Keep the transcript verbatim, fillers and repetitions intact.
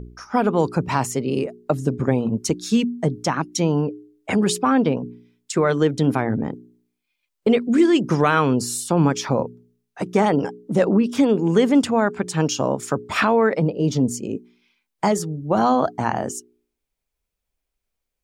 incredible capacity of the brain to keep adapting and responding to our lived environment. And it really grounds so much hope. Again, that we can live into our potential for power and agency, as well as